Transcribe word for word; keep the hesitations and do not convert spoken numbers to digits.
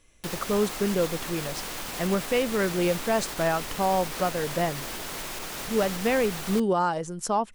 with a closed window between us, and were favorably impressed by our tall brother Ben, who had very blue eyes and soft